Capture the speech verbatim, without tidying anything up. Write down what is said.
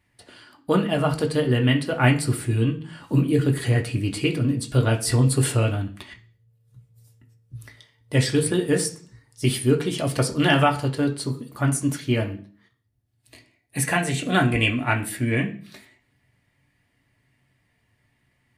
unerwartete Elemente einzuführen, um ihre Kreativität und Inspiration zu fördern. Der Schlüssel ist, sich wirklich auf das Unerwartete zu konzentrieren. Es kann sich unangenehm anfühlen,